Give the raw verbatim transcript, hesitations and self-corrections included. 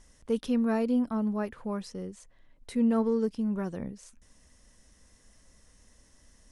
They came riding on white horses, two noble-looking brothers.